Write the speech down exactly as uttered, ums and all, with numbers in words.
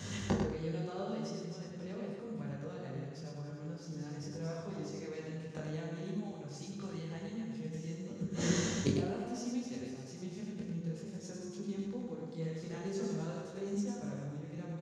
Lo que yo he notado en sistema de empleo es como para toda la vida. O sea, por lo menos si me dan ese trabajo, yo sé que voy a tener que estar allá mínimo unos cinco o diez años ejerciendo. Y la verdad es que sí me interesa, sí me interesa ejercer mucho tiempo porque al final eso me va a dar experiencia para cuando yo quiera